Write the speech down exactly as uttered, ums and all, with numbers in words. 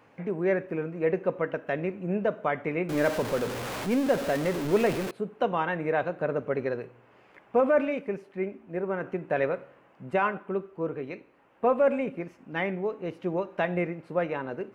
அடி உயரத்திலிருந்து எடுக்கப்பட்ட தண்ணீர் இந்த பாட்டிலில் நிரப்பப்படும். இந்த தண்ணீர் உலகின் சுத்தமான நீராக கருதப்படுகிறது. பெவர்லி ஹில்ஸ் ட்ரிங்க் நிறுவனத்தின் தலைவர் ஜான் குளுக் கூறுகையில், பெவர்லி ஹில்ஸ் நைன் ஓ எச் டூ ஓ தண்ணீரின் சுவையானது